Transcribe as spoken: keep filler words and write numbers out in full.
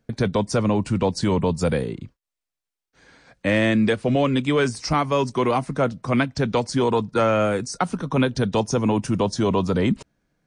seven oh two dot co dot za. And for more Nikiwe's travels, go to africa connected dot co. Uh, it's africa connected dot seven oh two dot co dot za.